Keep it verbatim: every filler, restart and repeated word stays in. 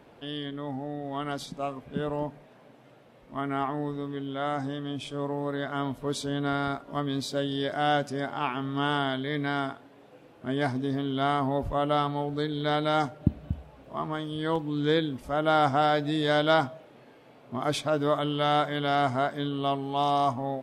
نستعينه ونستغفره ونعوذ بالله من شرور أنفسنا ومن سيئات أعمالنا، من يهده الله فلا مضل له ومن يضلل فلا هادي له، وأشهد أن لا إله إلا الله